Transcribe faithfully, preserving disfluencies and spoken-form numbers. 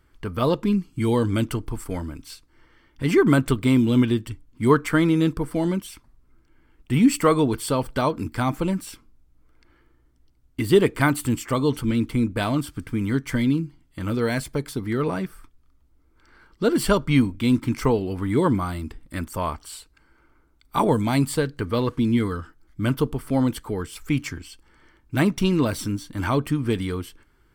Developing your mental performance. Has your mental game limited your training and performance? Do you struggle with self-doubt and confidence? Is it a constant struggle to maintain balance between your training and other aspects of your life? Let us help you gain control over your mind and thoughts. Our Mindset Developing Your Mental Performance course features nineteen lessons and how-to videos